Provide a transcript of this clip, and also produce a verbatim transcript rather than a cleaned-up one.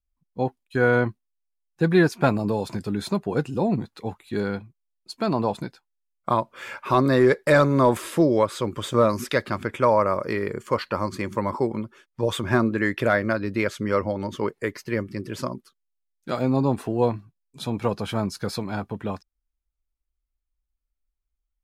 Och eh, det blir ett spännande avsnitt att lyssna på. Ett långt och eh, spännande avsnitt. Ja, han är ju en av få som på svenska kan förklara i förstahandsinformation vad som händer i Ukraina. Det är det som gör honom så extremt intressant. Ja, en av de få som pratar svenska som är på plats.